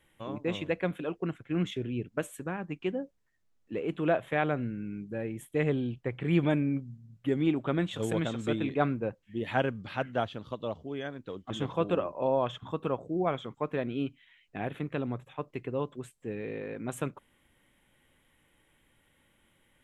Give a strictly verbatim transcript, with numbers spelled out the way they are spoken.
وإيتاشي ده اه. كان في الأول كنا فاكرينه شرير، بس بعد كده لقيته لا فعلا ده يستاهل تكريما جميل، وكمان شخصية هو من كان الشخصيات بي الجامدة. بيحارب حد عشان خاطر اخوه يعني؟ انت قلت لي عشان خاطر اخوه. اه عشان خاطر اخوه، علشان خاطر يعني ايه، يعني عارف انت لما تتحط كده وسط آه، مثلا